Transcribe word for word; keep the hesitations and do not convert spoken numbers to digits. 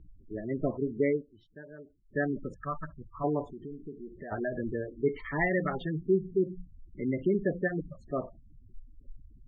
يعني انت المفروض جاي تشتغل تعمل تاسكاتك وتخلص وتنتج وبتاع، لا ده انت بتحارب عشان تثبت انك انت بتعمل تاسكات.